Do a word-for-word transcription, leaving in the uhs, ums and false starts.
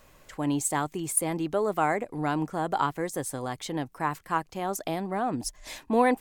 twenty Southeast Sandy Boulevard, Rum Club offers a selection of craft cocktails and rums. More information